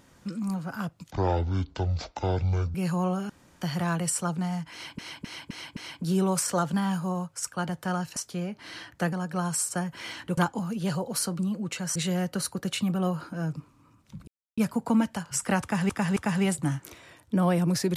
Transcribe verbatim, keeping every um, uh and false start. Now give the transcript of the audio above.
A právě tam v Carnegie hráli slavné dílo slavného skladatele vsti, Douglas Glasse, o jeho osobní účast, že to skutečně bylo jako kometa, zkrátka hvězdné. No, já musím